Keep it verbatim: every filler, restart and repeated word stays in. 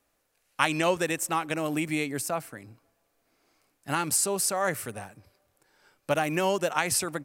I know that it's not going to alleviate your suffering. And I'm so sorry for that. But I know that I serve a